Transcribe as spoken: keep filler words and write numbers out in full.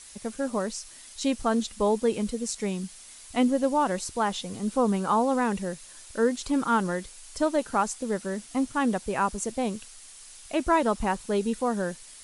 of her horse, she plunged boldly into the stream, and with the water splashing and foaming all around her, urged him onward till they crossed the river and climbed up the opposite bank. A bridle path lay before her,